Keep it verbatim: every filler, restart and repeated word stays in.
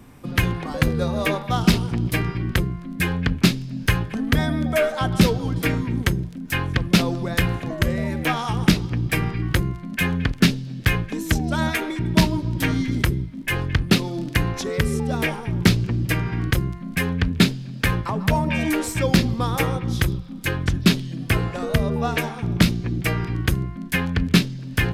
My lover, remember I told you from now and forever. This time it won't be no jester. I want you so much to be my lover.